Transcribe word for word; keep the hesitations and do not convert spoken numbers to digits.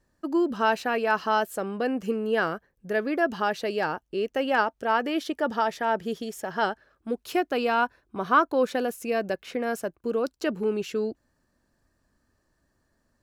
तेलुगु भाषायाः सम्बन्धिन्या द्रविडभाषया एतया प्रादेशिकभाषाभिः सह मुख्यतया महाकोशलस्य दक्षिण सत्पुरोच्चभूमिषु